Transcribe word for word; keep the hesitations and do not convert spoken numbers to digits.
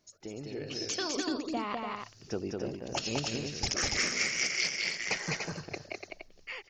It's dangerous. Delete that. Delete that. Delete that. Dangerous.